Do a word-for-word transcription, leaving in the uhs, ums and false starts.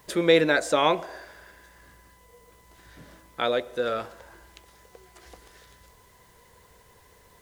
So we made in that song. I like the